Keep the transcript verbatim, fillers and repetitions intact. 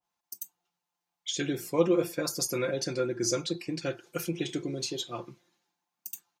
Stell dir vor, du erfährst, dass deine Eltern deine gesamte Kindheit öffentlich dokumentiert haben.